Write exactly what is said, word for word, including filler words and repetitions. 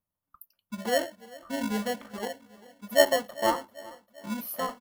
deux rue du Reclos, zéro trois, huit cents